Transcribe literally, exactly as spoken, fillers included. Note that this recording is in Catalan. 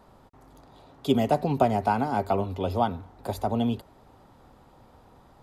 Quimet ha acompanyat Anna a ca l'oncle Joan, que estava una mica...